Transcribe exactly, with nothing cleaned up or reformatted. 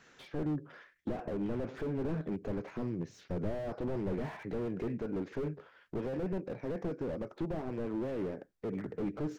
فيلم. لا، انما الفيلم ده انت متحمس، فده يعتبر نجاح جامد جدا للفيلم. وغالبا الحاجات اللي بتبقى مكتوبة عن الرواية ال- القصة